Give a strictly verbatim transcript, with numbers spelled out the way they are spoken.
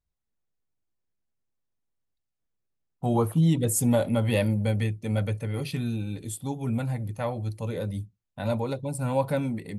هو فيه، بس ما ما بيعم- ما, بيت ما بيتبعوش الاسلوب والمنهج بتاعه بالطريقه دي. يعني انا بقول لك مثلا هو كان